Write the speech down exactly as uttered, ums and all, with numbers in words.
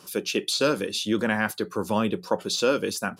for chip service, you're going to have to provide a proper service that